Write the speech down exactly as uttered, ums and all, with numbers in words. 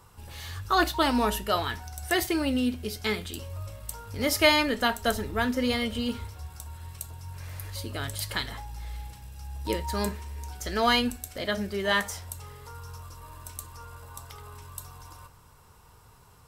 I'll explain more as we go on. First thing we need is energy. In this game, the duck doesn't run to the energy, so you're gonna just kind of give it to him. It's annoying that he doesn't do that.